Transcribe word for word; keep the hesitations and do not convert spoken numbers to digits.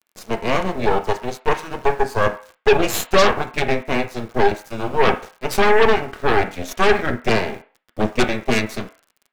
So in the world, as especially the book of Psalms, that we start with giving thanks and praise to the Lord. And so I want to encourage you, start your day with giving thanks and